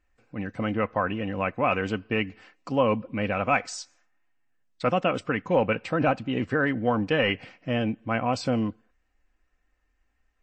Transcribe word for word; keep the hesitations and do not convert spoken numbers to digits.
when you're coming to a party and you're like, wow, there's a big globe made out of ice. So I thought that was pretty cool, but it turned out to be a very warm day, and my awesome